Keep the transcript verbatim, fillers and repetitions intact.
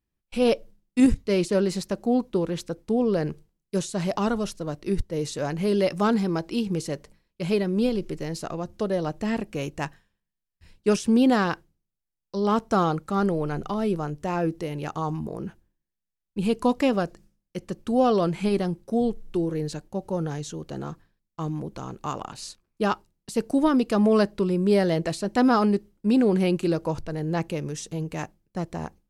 he yhteisöllisestä kulttuurista tullen, jossa he arvostavat yhteisöään, heille vanhemmat ihmiset ja heidän mielipiteensä ovat todella tärkeitä. Jos minä lataan kanuunan aivan täyteen ja ammun, niin he kokevat, että tuolloin heidän kulttuurinsa kokonaisuutena ammutaan alas. Ja se kuva, mikä mulle tuli mieleen tässä, tämä on nyt minun henkilökohtainen näkemys, enkä tätä